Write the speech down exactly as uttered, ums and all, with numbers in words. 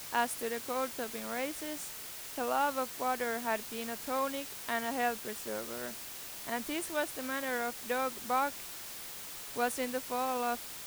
As to the cold-topping races, the love of water had been a tonic and a health preserver, and this was the manner of dog Buck was in the fall of